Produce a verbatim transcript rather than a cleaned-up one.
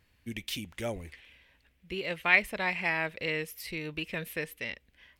you to keep going? The advice that I have is to be consistent.